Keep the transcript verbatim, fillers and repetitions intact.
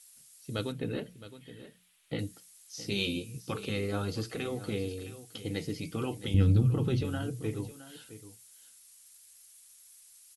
¿Sí me hago entender? En- sí, porque a veces creo que, que necesito la opinión de un profesional, pero